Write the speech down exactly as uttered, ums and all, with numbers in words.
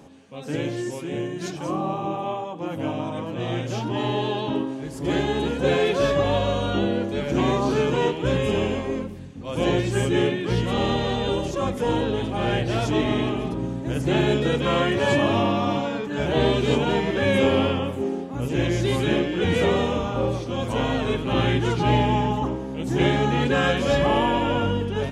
Was ist wohl in den aber gar nicht schmal, es gibt nicht schmal, der Himmel blickt. Was ist wohl in den Schmal, schon voll meine Schild, es gibt eine Schmal, der Himmel blickt. Was ist wohl in den Schmal, schon voll meine Schild, es gibt eine Schmal,